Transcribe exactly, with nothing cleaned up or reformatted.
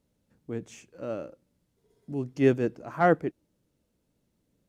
which uh, will give it a higher pitch.